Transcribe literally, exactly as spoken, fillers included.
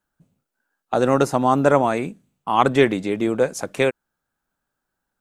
അതിനോട് സമാന്തരമായി R J D J ഡിയുടെ സഖ്യ